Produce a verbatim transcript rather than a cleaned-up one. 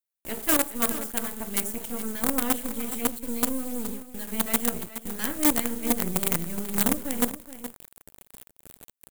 Eu tenho uma música na cabeça que eu não acho de jeito nenhum. Na verdade, eu, na verdade, verdadeira, eu não faria